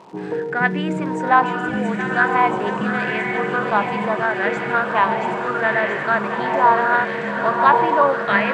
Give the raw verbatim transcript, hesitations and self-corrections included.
काफ़ी सिलसिला शुरू हो चुका है, लेकिन एयरपोर्ट पर काफ़ी ज़्यादा रश था, फ्लाइट बहुत ज़्यादा रुका नहीं जा रहा और काफ़ी लोग आए